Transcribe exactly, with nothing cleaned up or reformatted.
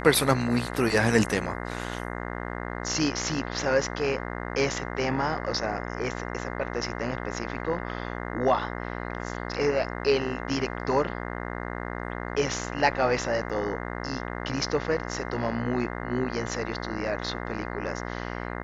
personas muy instruidas en el tema. Sí, sí, sabes que ese tema, o sea, es, esa partecita en específico, wow, el director es la cabeza de todo y Christopher se toma muy, muy en serio estudiar sus películas.